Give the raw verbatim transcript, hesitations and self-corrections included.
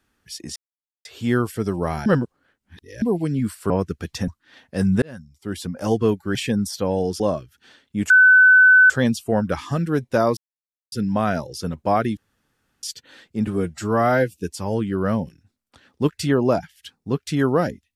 is here for the ride. Remember, remember when you saw the potential, and then through some elbow grease installs love, you tr- transformed a hundred thousand miles in a body into a drive that's all your own. Look to your left. Look to your right.